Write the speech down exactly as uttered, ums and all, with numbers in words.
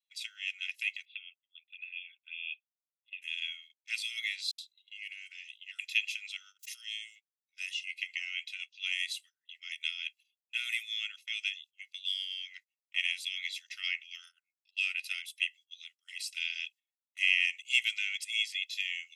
and I think it's important to know that, you know, as long as you know that your intentions are true, that you can go into a place where you might not know anyone or feel that you belong, and as long as you're trying to learn, a lot of times people will embrace that. And even though it's easy to